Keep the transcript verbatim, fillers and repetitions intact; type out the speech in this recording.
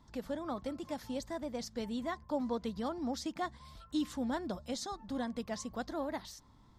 que fuera una auténtica fiesta de despedida con botellón, música y fumando, eso durante casi cuatro horas.